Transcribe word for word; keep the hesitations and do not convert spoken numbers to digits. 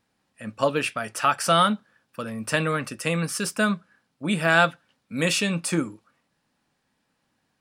And published by Toxon for the Nintendo Entertainment System, we have Mission two.